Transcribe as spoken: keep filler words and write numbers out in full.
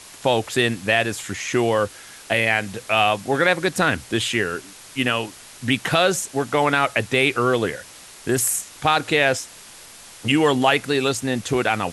folks in, that is for sure. And uh, we're going to have a good time this year. You know, because we're going out a day earlier, this podcast, you are likely listening to it on a